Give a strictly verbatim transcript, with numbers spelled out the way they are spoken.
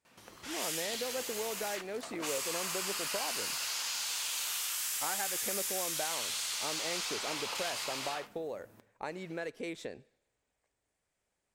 Come on, man. Don't let the world diagnose you with an unbiblical problem. I have a chemical imbalance. I'm anxious. I'm depressed. I'm bipolar. I need medication.